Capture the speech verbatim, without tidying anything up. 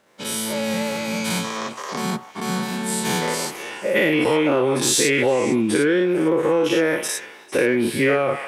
Anyone else say on doing the project down here?